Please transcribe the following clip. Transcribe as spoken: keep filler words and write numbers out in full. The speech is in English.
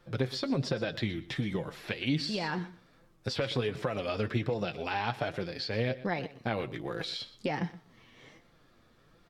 But if someone said that to you to your face, yeah, especially in front of other people that laugh after they say it, right, that would be worse. Yeah.